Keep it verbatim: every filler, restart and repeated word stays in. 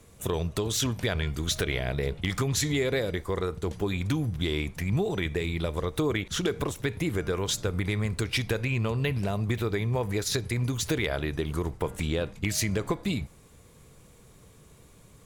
Pronto sul piano industriale. Il consigliere ha ricordato poi i dubbi e i timori dei lavoratori sulle prospettive dello stabilimento cittadino nell'ambito dei nuovi assetti industriali del gruppo Fiat. Il sindaco P